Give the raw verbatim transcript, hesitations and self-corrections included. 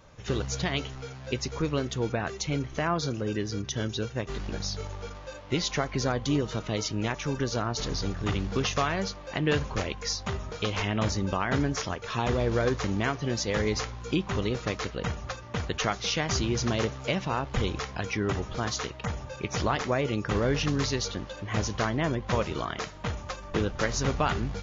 fill its tank, it's equivalent to about ten thousand litres in terms of effectiveness. This truck is ideal for facing natural disasters including bushfires and earthquakes. It handles environments like highway roads and mountainous areas equally effectively. The truck's chassis is made of F R P, a durable plastic. It's lightweight and corrosion resistant and has a dynamic body line. With the press of a button,